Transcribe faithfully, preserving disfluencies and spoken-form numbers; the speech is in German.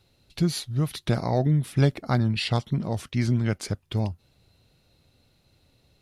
Wirft der Augenfleck einen Schatten auf diesen Rezeptor.